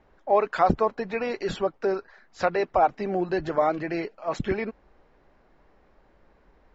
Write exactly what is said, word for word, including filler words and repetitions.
ਔਰ ਖਾਸ ਤੌਰ ਤੇ ਜਿਹੜੇ ਇਸ ਵਕਤ ਸਾਡੇ ਭਾਰਤੀ ਮੂਲ ਦੇ ਜਵਾਨ ਜਿਹੜੇ ਆਸਟ੍ਰੇਲੀਅਨ